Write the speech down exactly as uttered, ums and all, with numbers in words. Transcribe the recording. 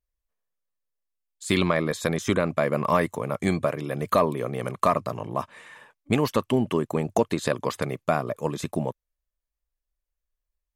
Silmäillessäni sydänpäivän aikoina ympärilleni Kallioniemen kartanolla, minusta tuntui kuin kotiselkosteni päälle olisi kumottu.